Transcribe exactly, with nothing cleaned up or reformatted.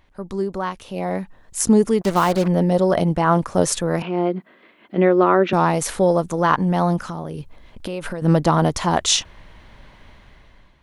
her blue-black hair smoothly divided in the middle and bound close to her head, and her large eyes full of the Latin melancholy gave her the Madonna touch.